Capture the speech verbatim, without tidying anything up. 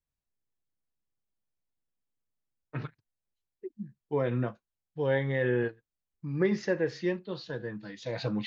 Pues no, fue en el mil setecientos setenta y seis, hace mucho.